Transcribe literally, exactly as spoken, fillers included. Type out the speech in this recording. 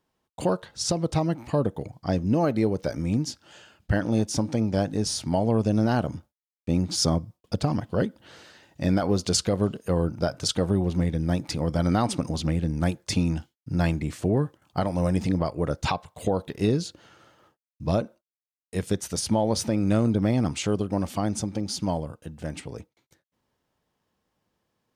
Quark subatomic particle. I have no idea what that means. Apparently it's something that is smaller than an atom, being subatomic, right? And that was discovered, or that discovery was made in nineteen, or that announcement was made in nineteen ninety-four. I don't know anything about what a top quark is, but if it's the smallest thing known to man, I'm sure they're going to find something smaller eventually.